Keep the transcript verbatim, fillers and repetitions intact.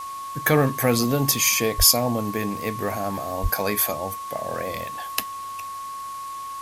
The current president is Sheikh Salman bin Ibrahim Al Khalifa of Bahrain.